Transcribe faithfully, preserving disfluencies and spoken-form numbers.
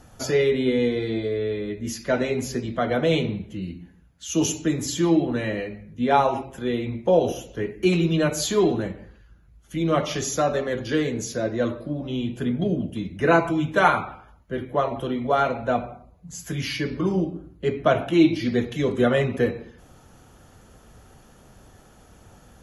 serie di scadenze di pagamenti, sospensione di altre imposte, eliminazione fino a cessata emergenza di alcuni tributi, gratuità per quanto riguarda strisce blu e parcheggi per chi ovviamente